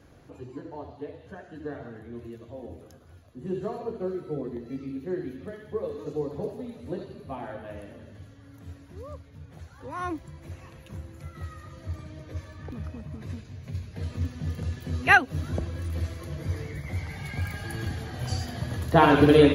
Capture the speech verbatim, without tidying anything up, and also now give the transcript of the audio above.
The grip on deck, track your grounder, and you'll be in the hole. This is draw number thirty-four, your duty security, Craig Brooks, aboard Holy Flint Fireman. Go on. Come on, come on, come on. Go! Time to begin.